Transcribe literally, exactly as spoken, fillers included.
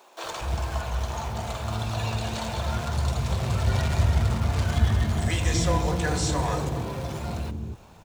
huit décembre quinze cent un.